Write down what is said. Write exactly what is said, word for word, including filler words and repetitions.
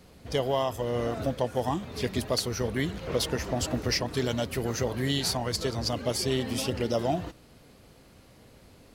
Terroir euh, contemporain, c'est ce qui se passe aujourd'hui, parce que je pense qu'on peut chanter la nature aujourd'hui sans rester dans un passé du siècle d'avant.